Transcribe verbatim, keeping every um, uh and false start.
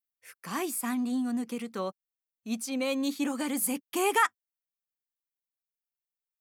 深い山林を抜けると一面に広がる絶景が。